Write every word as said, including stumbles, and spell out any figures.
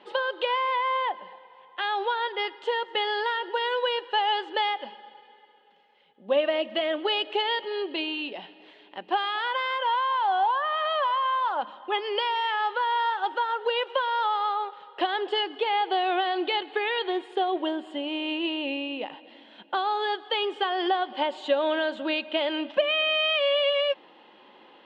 Forget, I want it to be like when we first met. Way back then we couldn't be apart at all. We never thought we'd fall, come together and get further, so we'll see. All the things our love has shown us we can be.